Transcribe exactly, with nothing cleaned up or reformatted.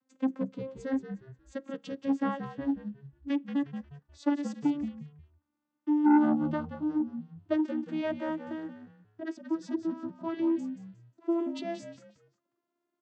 Se face de altfel, să resping. Aud acum, pentru prietate, răspunsul fufolist, cu un gest.